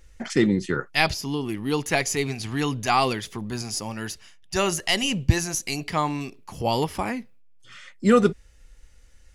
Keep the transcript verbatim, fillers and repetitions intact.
tax savings here. Absolutely. Real tax savings, real dollars for business owners. Does any business income qualify? You know, the